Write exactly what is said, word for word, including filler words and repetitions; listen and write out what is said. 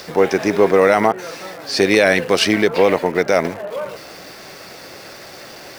Por este tipo de programa sería imposible poderlos concretar, ¿no?